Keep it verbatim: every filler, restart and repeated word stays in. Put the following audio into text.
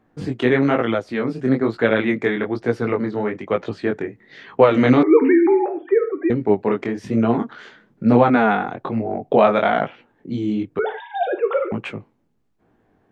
Si quiere una relación, se tiene que buscar a alguien que le guste hacer lo mismo veinticuatro siete, o al menos lo mismo cierto tiempo, porque si no, no van a como cuadrar y pues, mucho.